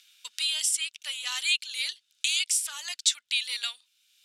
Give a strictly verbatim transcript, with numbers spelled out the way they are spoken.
UPSC के तैयारी के लेल एक सालक छुट्टी लेलहुँ।